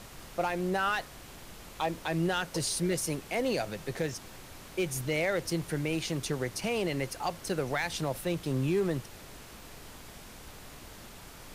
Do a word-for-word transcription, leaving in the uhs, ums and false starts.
but I'm not I'm I'm not dismissing any of it because it's there, it's information to retain, and it's up to the rational thinking human